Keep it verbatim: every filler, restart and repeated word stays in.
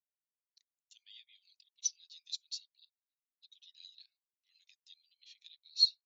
També hi havia un altre personatge indispensable, la cotilleira, però en aquest tema no m'hi ficaré pas.